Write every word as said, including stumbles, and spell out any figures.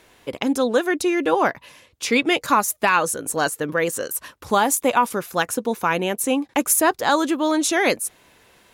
and delivered to your door. Treatment costs thousands less than braces. Plus, they offer flexible financing, accept eligible insurance,